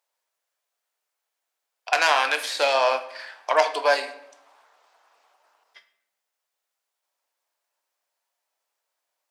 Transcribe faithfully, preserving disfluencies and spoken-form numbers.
أنا نفسي أروح دبي.